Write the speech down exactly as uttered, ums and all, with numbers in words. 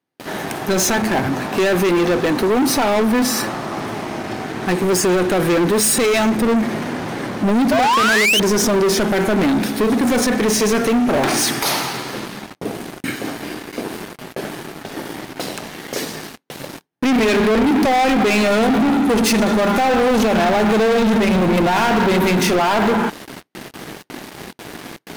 da sacada, que é a Avenida Bento Gonçalves. Aqui você já está vendo o centro. Muito bacana a localização deste apartamento. Tudo que você precisa tem próximo. Primeiro dormitório, bem amplo, cortina corta-luz, janela grande, bem iluminado, bem ventilado.